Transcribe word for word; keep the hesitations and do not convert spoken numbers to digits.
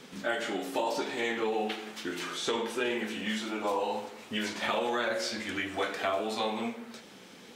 actual faucet handle, your soap thing if you use it at all, even towel racks if you leave wet towels on them.